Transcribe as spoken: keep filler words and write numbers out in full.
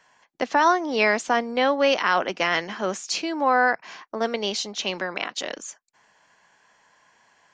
The following year saw No Way Out again host two more Elimination Chamber matches.